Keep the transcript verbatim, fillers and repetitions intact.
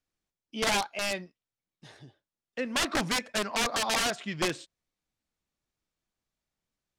Yeah, and and Michael Vick and I'll I'll ask you this